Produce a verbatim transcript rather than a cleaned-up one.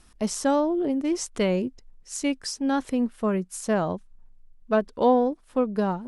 A soul in this state seeks nothing for itself, but all for God.